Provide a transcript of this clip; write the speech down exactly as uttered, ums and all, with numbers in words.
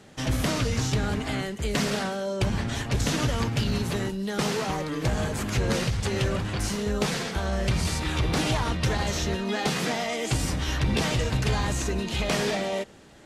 Foolish, young and in love, but you don't even know what love could do to us. We are brash and reckless, made of glass and careless.